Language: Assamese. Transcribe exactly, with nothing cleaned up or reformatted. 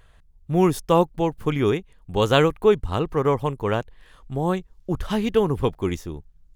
মোৰ ষ্টক পৰ্টফলিঅ'ই বজাৰতকৈ ভাল প্ৰদৰ্শন কৰাত মই উৎসাহিত অনুভৱ কৰিছোঁ।